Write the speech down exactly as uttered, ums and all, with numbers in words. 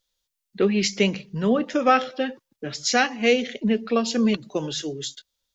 Do hiest tink ik noait ferwachte datst sa heech yn it klassemint komme soest.